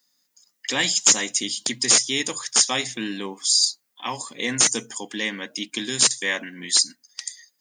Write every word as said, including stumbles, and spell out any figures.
Gleichzeitig gibt es jedoch zweifellos auch ernste Probleme, die gelöst werden müssen.